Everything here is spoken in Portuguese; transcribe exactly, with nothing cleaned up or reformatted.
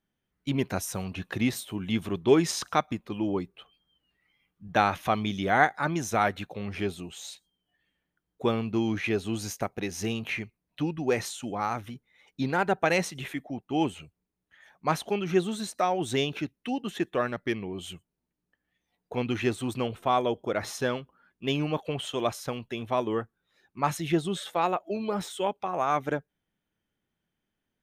Imitação de Cristo, livro dois, capítulo oito. Da familiar amizade com Jesus. Quando Jesus está presente, tudo é suave e nada parece dificultoso. Mas quando Jesus está ausente, tudo se torna penoso. Quando Jesus não fala ao coração, nenhuma consolação tem valor. Mas se Jesus fala uma só palavra,